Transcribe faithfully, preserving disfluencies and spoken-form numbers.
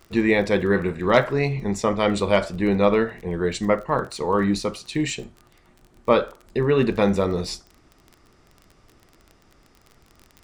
do the antiderivative directly, and sometimes you'll have to do another integration by parts or use substitution. But it really depends on this